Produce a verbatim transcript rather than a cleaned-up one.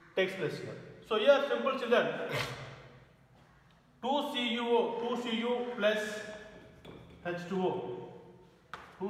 takes place here. So here, simple children, two C U O, two C U plus H two O, two